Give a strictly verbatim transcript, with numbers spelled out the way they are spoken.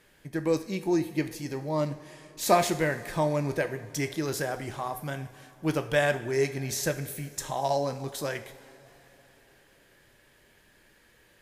I think they're both equal. You can give it to either one. Sacha Baron Cohen with that ridiculous Abby Hoffman with a bad wig, and he's seven feet tall and looks like